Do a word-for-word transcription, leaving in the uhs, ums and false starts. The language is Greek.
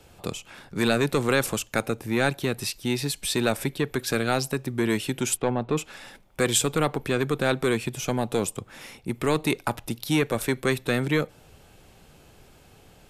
Δηλαδή το βρέφος κατά τη διάρκεια της κοίησης ψηλαφεί και επεξεργάζεται την περιοχή του στόματος περισσότερο από οποιαδήποτε άλλη περιοχή του σώματός του. Η πρώτη απτική επαφή που έχει το έμβριο